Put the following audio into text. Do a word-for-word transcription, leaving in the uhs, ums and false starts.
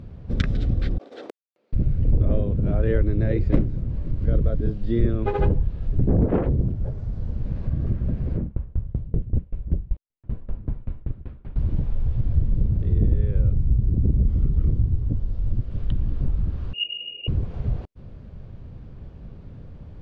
Oh, out here in the nation. Forgot about this gym.